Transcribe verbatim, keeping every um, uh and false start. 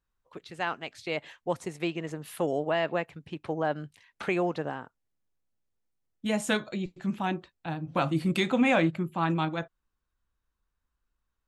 which is out next year, What is Veganism For? Where, where can people um, pre-order that? Yeah, so you can find, um, well, you can Google me or you can find my web